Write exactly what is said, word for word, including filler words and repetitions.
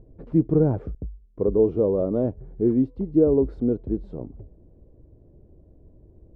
«Ты прав», — продолжала она вести диалог с мертвецом.